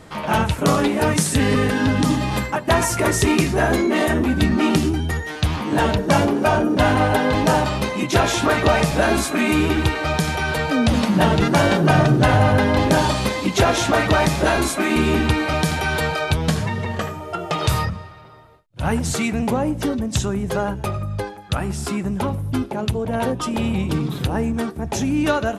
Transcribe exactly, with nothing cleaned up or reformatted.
A throi sy'n, a dasgau sydd yn newid i ni. La la la la la, i Josh mae gwaith yn sbri. La la la la la, i Josh mae gwaith yn sbri. Rai sydd yn gweithio mewn swyddfa, rai sydd yn hoffi cael bod ar y tŷ, rai mewn ffatriodd ar